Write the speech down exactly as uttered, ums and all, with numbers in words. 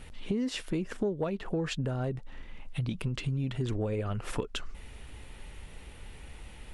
His faithful white horse died, and he continued his way on foot.